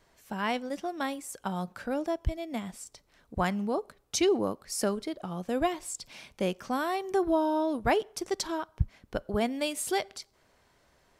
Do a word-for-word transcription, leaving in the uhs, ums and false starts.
Five little mice all curled up in a nest. One woke, two woke, so did all the rest. They climbed the wall right to the top, but when they slipped,